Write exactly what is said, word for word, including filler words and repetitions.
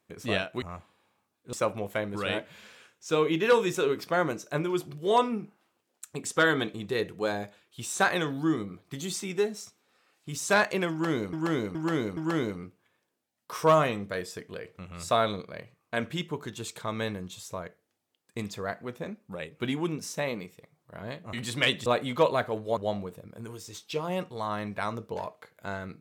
It's like, yeah. we uh-huh. yourself more famous, right. right? So he did all these little experiments, and there was one experiment he did where he sat in a room. Did you see this? He sat in a room, room, room, room, crying basically, mm-hmm. silently, and people could just come in and just like interact with him, right? But he wouldn't say anything, right? Uh-huh. You just made like you got like a one-one with him, and there was this giant line down the block. Um,